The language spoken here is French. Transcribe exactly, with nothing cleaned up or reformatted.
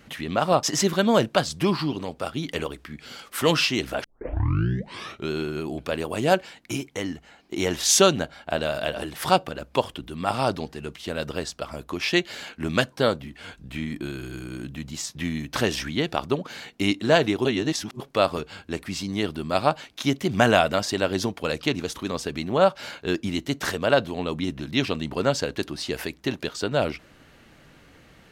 tuer Marat. C'est, c'est vraiment, elle passe deux jours dans Paris, elle aurait pu flancher, elle va euh, au Palais Royal, et elle, et elle sonne, à la, à la, elle frappe à la porte de Marat, dont elle obtient l'adresse par un cocher, le matin du, du, euh, du, dix, du treize juillet, pardon, et là, elle est recueillie par euh, la cuisinière de Marat, qui était malade, hein, c'est la raison pour laquelle il va se trouver dans sa baignoire, euh, il était très malade, on l'a oublié de le dire, Jean-Denis Bredin, ça a peut-être aussi affecté le personnage.